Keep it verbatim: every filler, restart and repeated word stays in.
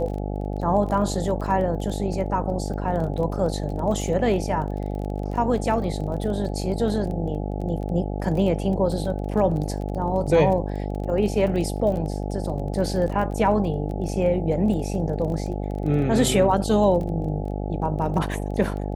然后当时就开了，就是一些大公司开了很多课程，然后学了一下，他会教你什么，就是其实就是你你你肯定也听过，就是 prompt， 然后然后有一些 response 这种，就是他教你一些原理性的东西，嗯，但是学完之后，嗯，一般般吧，就